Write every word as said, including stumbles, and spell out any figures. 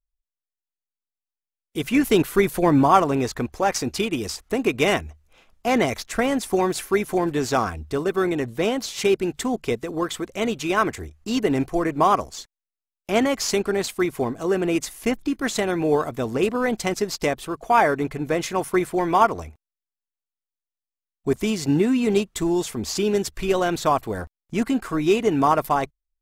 If you think freeform modeling is complex and tedious, think again. N X transforms freeform design, delivering an advanced shaping toolkit that works with any geometry, even imported models. N X Synchronous Freeform eliminates fifty percent or more of the labor-intensive steps required in conventional freeform modeling. With these new unique tools from Siemens P L M software, you can create and modify